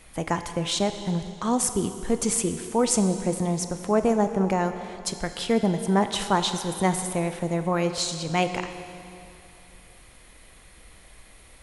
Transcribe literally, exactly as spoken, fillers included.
They got to their ship and with all speed put to sea, forcing the prisoners before they let them go to procure them as much flesh as was necessary for their voyage to Jamaica.